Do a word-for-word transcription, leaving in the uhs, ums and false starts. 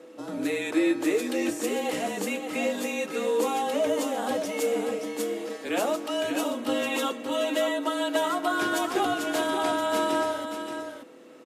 मेरे दिल से है निकली दुआएं आज रब रू मैं अपने मनावा